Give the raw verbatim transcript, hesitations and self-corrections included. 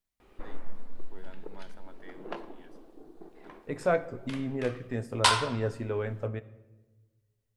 juegan más amateurs y eso. Exacto, y mira que tienes toda la razón, y así lo ven también